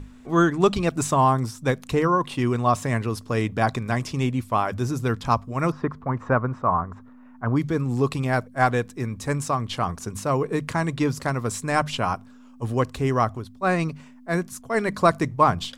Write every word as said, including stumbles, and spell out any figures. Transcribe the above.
We're looking at the songs that K R O Q in Los Angeles played back in nineteen eighty-five. This is their top one oh six point seven songs, and we've been looking at, at it in ten-song chunks. And so it kind of gives kind of a snapshot of what K-Rock was playing, and it's quite an eclectic bunch.